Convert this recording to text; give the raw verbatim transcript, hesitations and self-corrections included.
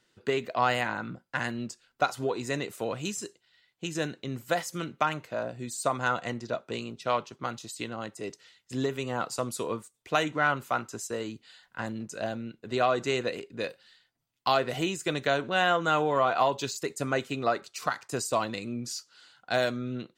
big I am, and that's what he's in it for. He's he's an investment banker who's somehow ended up being in charge of Manchester United. He's living out some sort of playground fantasy, and um, the idea that that either he's going to go, well, no, all right, I'll just stick to making like tractor signings, um,